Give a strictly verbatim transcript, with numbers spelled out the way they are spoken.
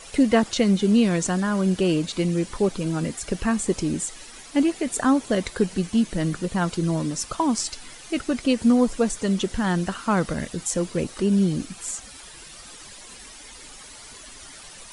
Two Dutch engineers are now engaged in reporting on its capacities, and if its outlet could be deepened without enormous cost, it would give northwestern Japan the harbor it so greatly needs.